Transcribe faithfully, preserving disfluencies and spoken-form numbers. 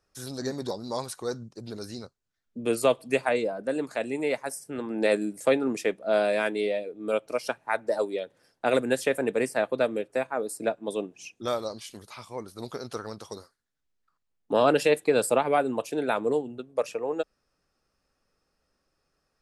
السيزون ده جامد وعاملين معاهم سكواد ابن لذينه. بالظبط، دي حقيقة. ده اللي مخليني حاسس ان الفاينل مش هيبقى يعني مترشح لحد قوي يعني. اغلب الناس شايفه ان باريس هياخدها مرتاحه، بس لا ما اظنش. لا لا مش مرتاحه خالص، ده ممكن انتر كمان تاخدها. ما هو انا شايف كده صراحه بعد الماتشين اللي عملوهم ضد برشلونه.